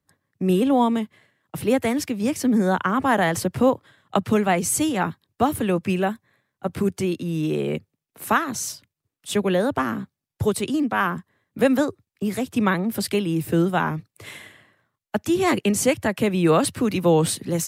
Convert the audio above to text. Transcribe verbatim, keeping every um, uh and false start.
melorme, og flere danske virksomheder arbejder altså på at pulverisere buffalo-biller og putte det i øh, fars, chokoladebar, proteinbar, hvem ved, i rigtig mange forskellige fødevarer. Og de her insekter kan vi jo også putte i vores, lad os